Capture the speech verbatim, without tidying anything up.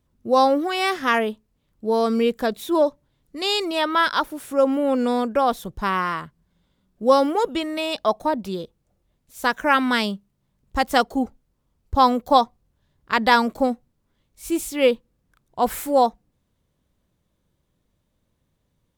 wɔn ho yɛ hare wɔ mmirikatuo ne nneɛma afoforo mu no dɔɔso paa. Wɔn mu bi ne ɔkɔdeɛ, sakraman, pataku, pɔnkɔ, adanko, sisire, ɔfoɔ,